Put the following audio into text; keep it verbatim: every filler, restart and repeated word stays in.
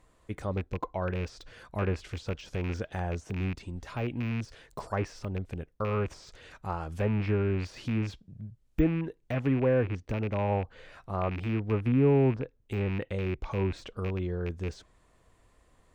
a comic book artist, artist for such things as the New Teen Titans, Crisis on Infinite Earths, uh, Avengers. He's been everywhere. He's done it all. Um, he revealed in a post earlier this